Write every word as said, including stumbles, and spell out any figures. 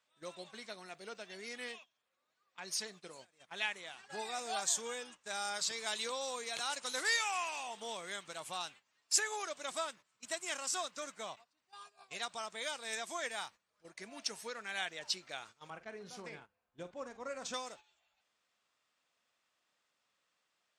Lo complica con la pelota que viene al centro, al área. Bogado la suelta, llega Leo y al arco, el desvío. Muy bien, Perafán. Seguro, Perafán. Y tenías razón, Turco. Era para pegarle desde afuera. Porque muchos fueron al área, chica. A marcar en zona. Lo pone a correr a Short.